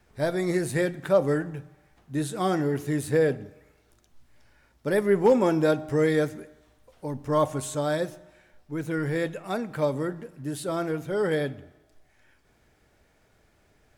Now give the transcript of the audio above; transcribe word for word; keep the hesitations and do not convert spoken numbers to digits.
having his head covered, dishonoreth his head. But every woman that prayeth or prophesieth with her head uncovered dishonoreth her head.